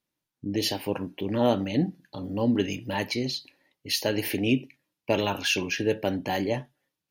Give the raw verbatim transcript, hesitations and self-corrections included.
Desafortunadament, el nombre d'imatges està definit per la resolució de pantalla